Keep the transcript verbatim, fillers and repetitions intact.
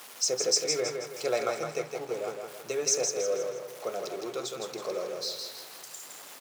Se prescribe que la imagen de cúpula debe ser de oro, con atributos multicoloros.